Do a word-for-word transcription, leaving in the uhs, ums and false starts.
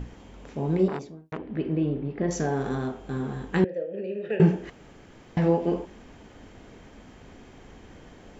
For me is one weekly because uh, uh, I'm the only one. I will